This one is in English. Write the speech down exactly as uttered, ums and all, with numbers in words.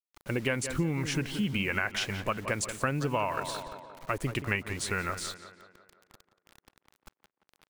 And against whom should he be in action but against friends of ours? I think it may concern us.